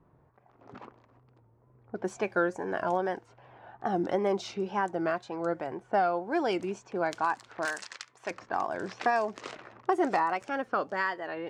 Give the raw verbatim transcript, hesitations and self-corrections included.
with the stickers and the elements. Um, and then she had the matching ribbon. So really these two I got for six dollars. So it wasn't bad. I kind of felt bad that I